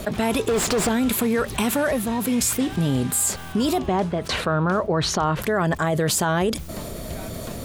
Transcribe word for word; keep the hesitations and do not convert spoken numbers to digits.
Our bed is designed for your ever-evolving sleep needs. Need a bed that's firmer or softer on either side?